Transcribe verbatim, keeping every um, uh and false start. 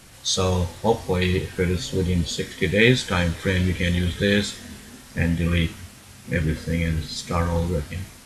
So hopefully if it is within sixty days time frame, you can use this and delete everything and start all over again.